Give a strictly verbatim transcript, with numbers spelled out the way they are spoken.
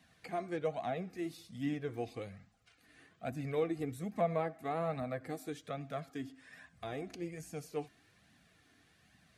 kamen wir doch eigentlich jede Woche. Als ich neulich im Supermarkt war und an der Kasse stand, dachte ich, eigentlich ist das doch